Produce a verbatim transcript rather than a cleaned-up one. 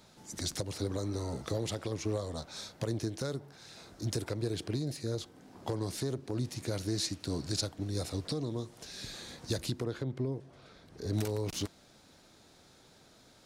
y que estamos celebrando, que vamos a clausurar ahora, para intentar intercambiar experiencias, conocer políticas de éxito de esa comunidad autónoma. Y aquí, por ejemplo, hemos